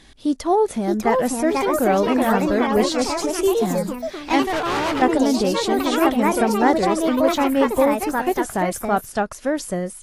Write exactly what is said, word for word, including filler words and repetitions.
He told him he told that a certain that girl in Hamburg wishes to see him, and for all recommendation showed him some letters in which I made bold to criticize Klopstock's verses.